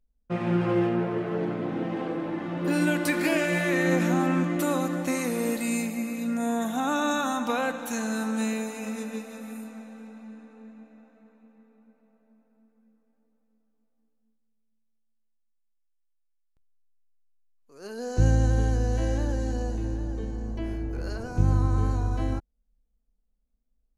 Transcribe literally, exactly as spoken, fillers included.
लुट गए हम तो तेरी मोहब्बत में,